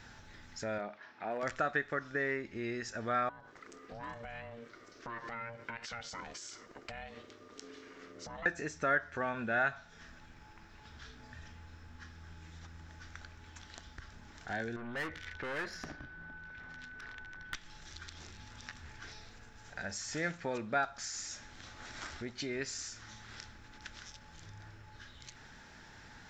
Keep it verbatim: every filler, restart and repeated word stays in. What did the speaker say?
So our topic for today is about loving proper exercise. Okay. So let's start from the. I will make first a simple box, which is